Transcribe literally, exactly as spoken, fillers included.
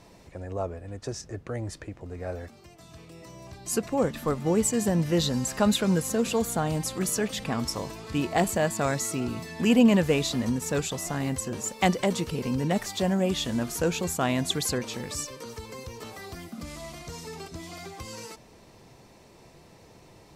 and they love it, and it just, it brings people together. Support for Voices and Visions comes from the Social Science Research Council, the S S R C, leading innovation in the social sciences and educating the next generation of social science researchers.